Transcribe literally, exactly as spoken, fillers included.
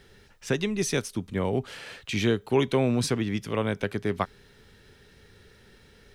sedemdesiat stupňov, čiže kvôli tomu musia byť vytvorené také tie